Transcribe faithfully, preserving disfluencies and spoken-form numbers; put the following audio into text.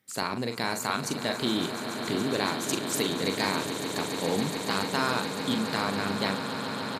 สามนาฬิกาสามสิบนาทีถึงเวลา สิบสี่นาฬิกากับผมตาต้าอินตานามยัง